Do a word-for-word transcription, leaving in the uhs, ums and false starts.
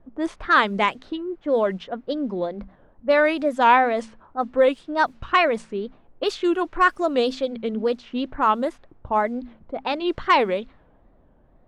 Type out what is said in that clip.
this time that King George of England, very desirous of breaking up piracy, issued a proclamation in which he promised pardon to any pirate